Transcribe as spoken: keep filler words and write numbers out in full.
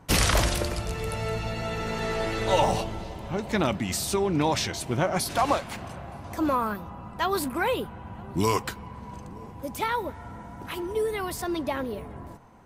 Oh, how can I be so nauseous without a stomach? Come on, that was great. Look. The tower. I knew there was something down here.